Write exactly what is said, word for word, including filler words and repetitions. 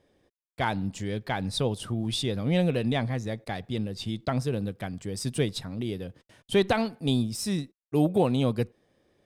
感觉感受出现，因为那个能量开始在改变了，其实当事人的感觉是最强烈的。所以当你是如果你有个